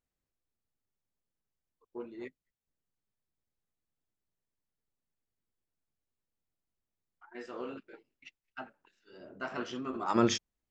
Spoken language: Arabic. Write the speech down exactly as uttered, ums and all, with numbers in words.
قول لي ايه. عايز اقول لك، حد دخل جيم ما عملش